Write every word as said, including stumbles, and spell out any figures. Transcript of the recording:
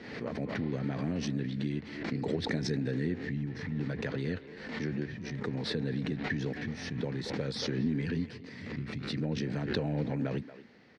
Avant tout un marin, j'ai navigué une grosse quinzaine d'années, puis au fil de ma carrière, je, j'ai commencé à naviguer de plus en plus dans l'espace numérique. Effectivement, j'ai vingt ans dans le maritime.